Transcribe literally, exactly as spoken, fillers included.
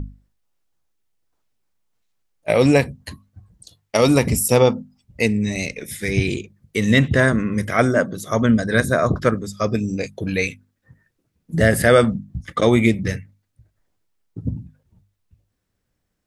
اقول لك اقول لك السبب ان في ان انت متعلق باصحاب المدرسه اكتر باصحاب الكليه. ده سبب قوي جدا.